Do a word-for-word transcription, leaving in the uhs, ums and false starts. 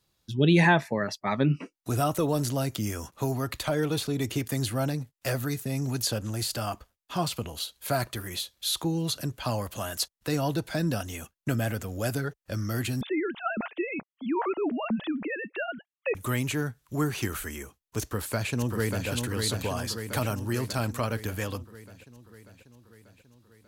What do you have for us, Bhavin? Without the ones like you, who work tirelessly to keep things running, everything would suddenly stop. Hospitals, factories, schools, and power plants, they all depend on you. No matter the weather, emergency, your time of day, you're the ones who get it done. At Grainger, we're here for you. With professional-grade industrial supplies, count on real-time product availability.